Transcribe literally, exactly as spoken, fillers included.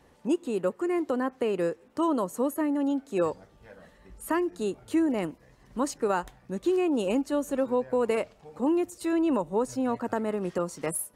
にきろくねんとなっている党の総裁の任期をさんききゅうねんもしくは無期限に延長する方向で今月中にも方針を固める見通しです。